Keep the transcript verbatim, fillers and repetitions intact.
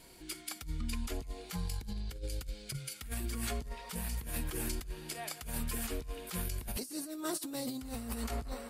This is a master made in heaven.